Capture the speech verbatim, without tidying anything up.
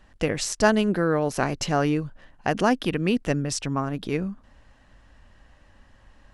They're stunning girls, I tell you. I'd like you to meet them, Mister Montague."